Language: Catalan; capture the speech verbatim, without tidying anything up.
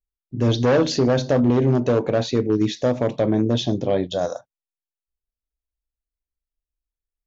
Des del s'hi va establir una teocràcia budista fortament descentralitzada.